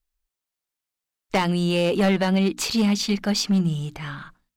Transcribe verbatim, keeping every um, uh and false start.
땅 위에 열방을 치리하실 것임이니이다.